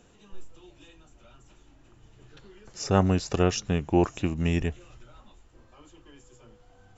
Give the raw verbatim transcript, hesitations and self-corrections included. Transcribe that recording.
самые страшные горки в мире